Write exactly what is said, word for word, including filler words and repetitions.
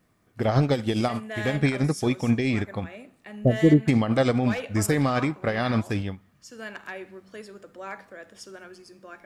கிரகங்கள் எல்லாம் இடம்பெயர்ந்து போய்கொண்டே இருக்கும். சதுரிசி மண்டலமும் திசை மாறி பிரயாணம் செய்யும். So then I replaced it with a black thread, so then I was using black